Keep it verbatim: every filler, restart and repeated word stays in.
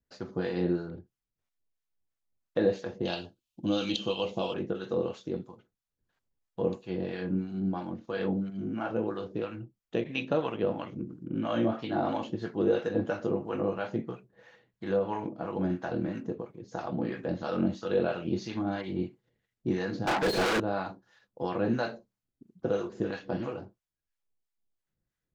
que fue el, el especial, uno de mis juegos favoritos de todos los tiempos, porque, mm, vamos, fue un- una revolución técnica, porque, vamos, no imaginábamos que se pudiera tener tantos buenos gráficos, y luego argumentalmente, porque estaba muy bien pensado, una historia larguísima y, y densa, a pesar de la horrenda traducción española.